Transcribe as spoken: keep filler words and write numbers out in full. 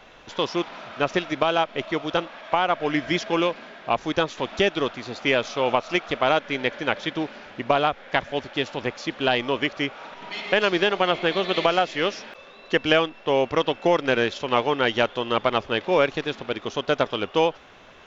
στο σουτ να στείλει την μπάλα εκεί όπου ήταν πάρα πολύ δύσκολο, αφού ήταν στο κέντρο της εστίας ο Βατσλίκ και παρά την εκτείναξή του η μπάλα καρφώθηκε στο δεξί πλαϊνό δίχτυ. ένα μηδέν ο Παναθηναϊκός με τον Παλάσιος και πλέον το πρώτο κόρνερ στον αγώνα για τον Παναθηναϊκό έρχεται στο πενηκοστό τέταρτο λεπτό.